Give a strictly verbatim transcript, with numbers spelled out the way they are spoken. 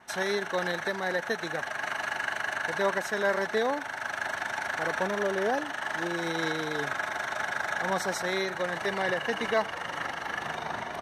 Seguir con el tema de la estética. Yo tengo que hacer el R T O para ponerlo legal y vamos a seguir con el tema de la estética.